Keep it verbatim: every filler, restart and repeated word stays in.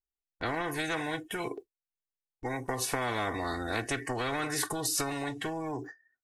É uma vida muito. Como eu posso falar, mano? É tipo, é uma discussão muito